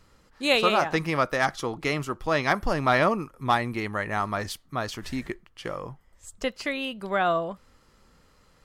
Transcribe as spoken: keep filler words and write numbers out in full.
Yeah, so yeah. I'm not yeah. thinking about the actual games we're playing. I'm playing my own mind game right now. My my Stratego. Stratego.